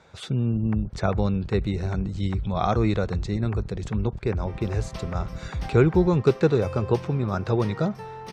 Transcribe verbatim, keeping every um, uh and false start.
순자본 대비한 이익, 뭐 알오이라든지 이런 것들이 좀 높게 나오긴 했었지만 결국은 그때도 약간 거품이 많다 보니까